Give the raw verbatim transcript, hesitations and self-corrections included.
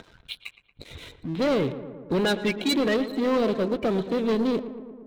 Je, unafikiri Rais Yoweri Kaguta Museveni